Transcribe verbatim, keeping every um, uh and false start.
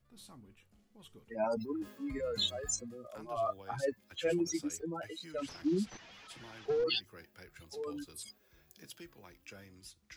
Das Sandwich was gut. Ja, Bundesliga ist scheiße, ne? Aber halt Champions League ist immer echt ganz gut. To my really great Patreon supporters, it's people like James.